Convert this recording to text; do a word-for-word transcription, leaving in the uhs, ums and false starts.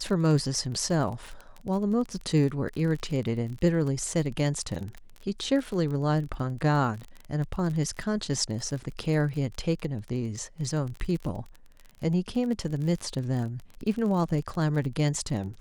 As for Moses himself, while the multitude were irritated and bitterly set against him, he cheerfully relied upon God and upon his consciousness of the care he had taken of these, his own people, and he came into the midst of them, even while they clamored against him,